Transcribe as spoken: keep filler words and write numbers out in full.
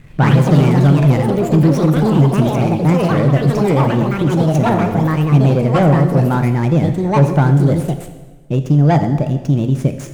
Vargas demands on the piano induced improvements in its manufacture that materially increased its value and made it available for a modern idea was Franz Liszt, eighteen eleven to eighteen eighty-six.